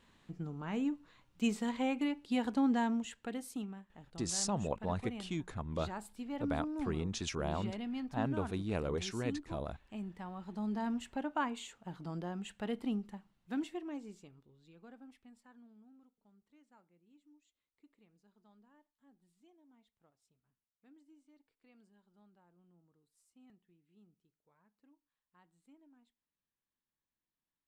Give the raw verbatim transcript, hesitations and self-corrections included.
No meio, diz a regra que arredondamos para cima. It is somewhat like a cucumber, about three inches round and of a yellowish-red colour. Então arredondamos para baixo, arredondamos para trinta. Vamos ver mais exemplos e agora vamos pensar num número com três algarismos que queremos arredondar à dezena mais próxima. Vamos dizer que queremos arredondar o número cento e vinte e quatro à dezena mais próxima.